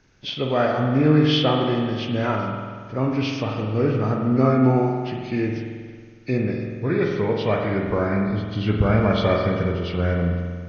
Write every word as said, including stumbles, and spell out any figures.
This is the way, I'm nearly summiting this mountain, but I'm just fucking losing. I have no more to give in me. What are your thoughts like of your brain? Does your brain like start thinking of just random